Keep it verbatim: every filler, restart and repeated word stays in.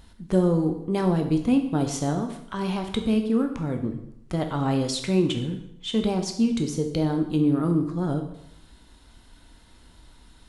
Though now I bethink myself, I have to beg your pardon, that I, a stranger, should ask you to sit down in your own club.